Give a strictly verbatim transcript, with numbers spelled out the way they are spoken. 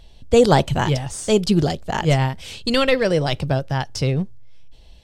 They like that. Yes. They do like that. Yeah. You know what I really like about that too?